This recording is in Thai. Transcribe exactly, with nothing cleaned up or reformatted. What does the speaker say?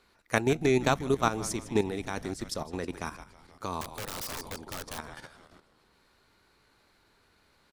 กันนิดนึงครับคุณผู้ฟังสิบเอ็ดนาฬิกาถึงสิบสองนาฬิกาก็เราสองคนก็จะ